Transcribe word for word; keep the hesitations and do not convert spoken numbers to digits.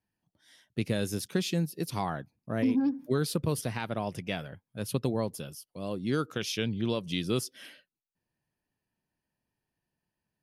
Because as Christians, it's hard, right? Mm-hmm. We're supposed to have it all together. That's what the world says. Well, you're a Christian. You love Jesus.